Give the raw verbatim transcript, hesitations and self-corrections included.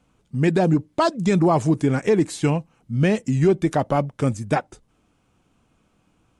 Mesdames, yo pas de droit voter dans l'élection, mais yo te capable candidate.